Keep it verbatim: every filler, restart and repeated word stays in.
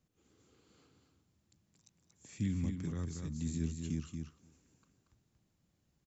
фильм операция дезертир